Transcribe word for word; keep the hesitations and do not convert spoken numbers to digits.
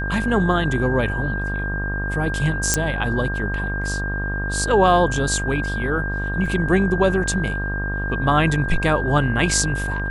I've no mind to go right home with you, for I can't say I like your tykes. So I'll just wait here, and you can bring the weather to me. But mind and pick out one nice and fat.